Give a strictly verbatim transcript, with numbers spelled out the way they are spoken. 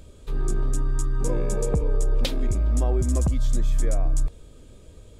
Mój mały magiczny świat.